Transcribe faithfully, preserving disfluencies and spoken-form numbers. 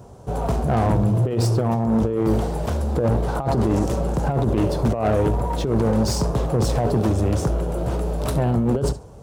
um, based on the, the heartbeat, heartbeat by children's with heart disease. And that's